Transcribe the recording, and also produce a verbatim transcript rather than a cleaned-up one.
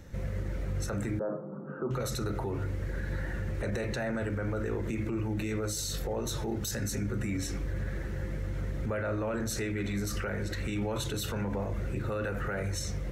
something that shook us to the core. At that time, I remember there were people who gave us false hopes and sympathies. But our Lord and Savior Jesus Christ, He watched us from above. He heard our cries.